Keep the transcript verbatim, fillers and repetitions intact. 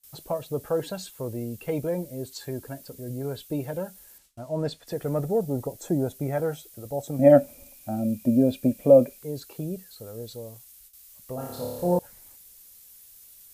Last part of the process for the cabling is to connect up your U S B header. Now, on this particular motherboard, we've got two U S B headers at the bottom here. Um, the U S B plug is keyed, so there is a, a blank port.